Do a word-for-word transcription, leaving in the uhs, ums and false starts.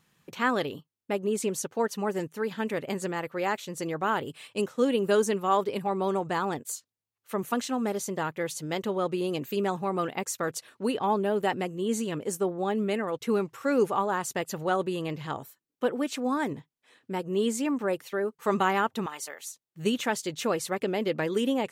Vitality. Magnesium supports more than three hundred enzymatic reactions in your body, including those involved in hormonal balance. From functional medicine doctors to mental well-being and female hormone experts, we all know that magnesium is the one mineral to improve all aspects of well-being and health. But which one? Magnesium Breakthrough from Bioptimizers, the trusted choice recommended by leading experts